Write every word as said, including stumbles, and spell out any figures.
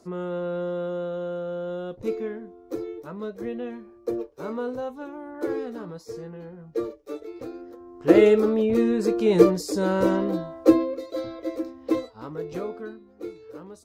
I'm a picker, I'm a grinner, I'm a lover, and I'm a sinner. Play my music in the sun. I'm a joker, I'm a